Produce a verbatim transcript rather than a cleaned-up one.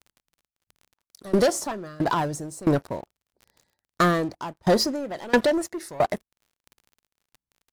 And this time around, I was in Singapore. And I posted the event, and I've done this before.